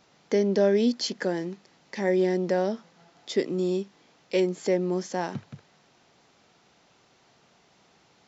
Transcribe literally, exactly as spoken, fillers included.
Tandoori Chicken Coriander Chutney and Samosa